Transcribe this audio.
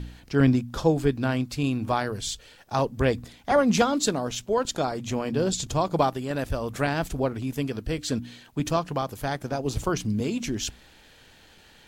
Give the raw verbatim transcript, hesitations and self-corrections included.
during the covid nineteen virus outbreak. Aaron Johnson, our sports guy, joined us to talk about the N F L draft. What did he think of the picks? And we talked about the fact that that was the first major